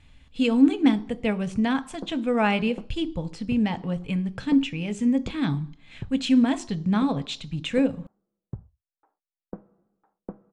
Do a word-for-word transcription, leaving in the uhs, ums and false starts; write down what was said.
He only meant that there was not such a variety of people to be met with in the country as in the town, which you must acknowledge to be true.